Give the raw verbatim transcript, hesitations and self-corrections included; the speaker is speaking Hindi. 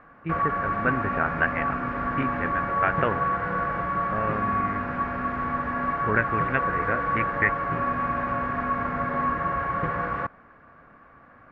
ठीक से संबंध चाहता है आप। ठीक है, मैं बताता हूँ। थोड़ा सोचना पड़ेगा। एक व्यक्ति